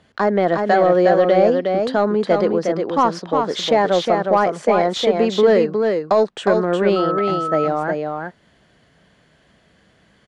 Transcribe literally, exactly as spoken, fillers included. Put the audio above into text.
I met a I fellow, met a the, fellow other the other day who told me that it was impossible that shadows on white sand should be blue, ultramarine as they are.